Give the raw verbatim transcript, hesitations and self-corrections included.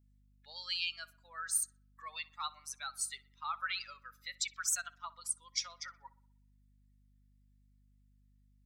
Bullying, of course, growing problems about student poverty. Over fifty percent of public school children were